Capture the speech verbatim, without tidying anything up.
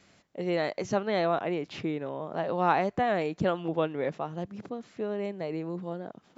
as in like it's something I want I need to train lor like !wah! every time I cannot move on very fast like people fail then like they move on lah